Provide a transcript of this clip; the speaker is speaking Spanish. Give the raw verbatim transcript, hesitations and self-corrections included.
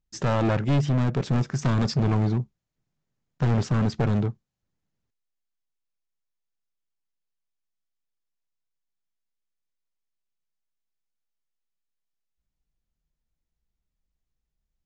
Estaba larguísima de personas que estaban haciendo lo mismo. También lo estaban esperando.